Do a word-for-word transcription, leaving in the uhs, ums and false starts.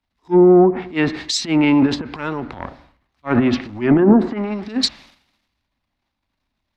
Who is singing the soprano part? Are these women singing this?